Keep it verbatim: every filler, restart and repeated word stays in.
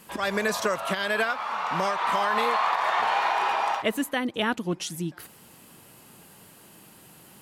Prime Minister of Canada, Mark Carney. Es ist ein Erdrutschsieg